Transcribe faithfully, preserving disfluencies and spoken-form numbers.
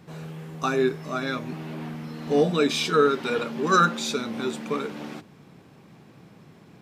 I, I am only sure that it works and has put